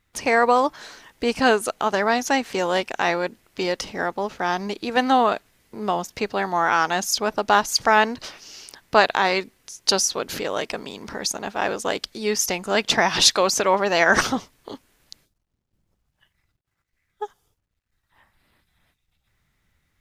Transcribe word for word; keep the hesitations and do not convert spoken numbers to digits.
terrible because otherwise I feel like I would be a terrible friend, even though most people are more honest with a best friend. But I just would feel like a mean person if I was like, you stink like trash, go sit over there.